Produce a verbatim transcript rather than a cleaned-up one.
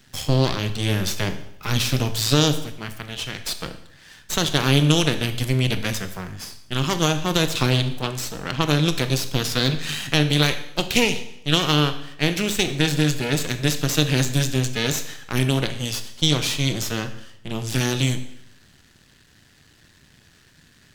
whole idea is that I should observe with my financial expert, such that I know that they're giving me the best advice. You know, how do I how do I tie in Guanzi, right? How do I look at this person and be like, okay, you know, uh, Andrew said this, this, this, and this person has this, this, this. I know that he's he or she is a you know valued